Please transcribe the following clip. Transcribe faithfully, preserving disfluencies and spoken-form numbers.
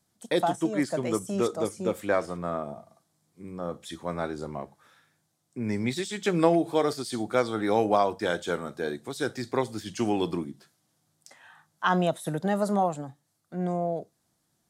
Ето тук искам да, си, да, да, си... да вляза на, на психоанализа малко. Не мислиш ли, че много хора са си го казвали, о, вау, тя е черна, тя е. Какво сега ти просто да си чувала другите? Ами, абсолютно е възможно. Но